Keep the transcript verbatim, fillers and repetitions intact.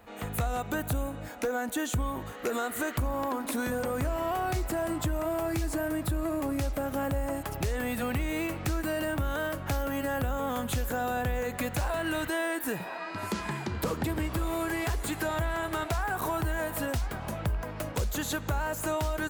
فقط به تو، به من چشمو، به من فکر کن. توی رویای ترین جای زمین توی بغلت، نمیدونی تو دل من همین الان چه خبره که تولدت. تو که میدونی هرچی دارم من برا خودته، با چشم بسته آرزو